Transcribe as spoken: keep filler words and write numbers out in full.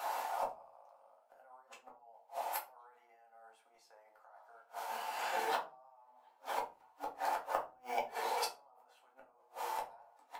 an original Floridian, or as we say, cracker. Um, some of us would know that.